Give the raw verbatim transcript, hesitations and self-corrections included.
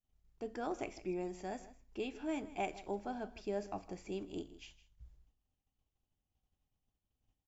The girl's experiences gave her an edge over her peers of the same age.